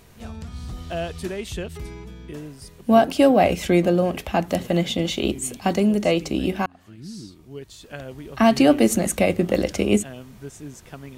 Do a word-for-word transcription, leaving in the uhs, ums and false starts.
Uh, today's shift is... Work your way through the Launchpad definition sheets, adding the data you have. Which, uh, we Add your business capabilities. Um, this is coming